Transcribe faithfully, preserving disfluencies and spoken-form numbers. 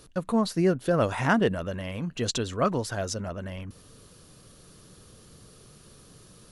Of course, the old fellow had another name, just as Ruggles has another name.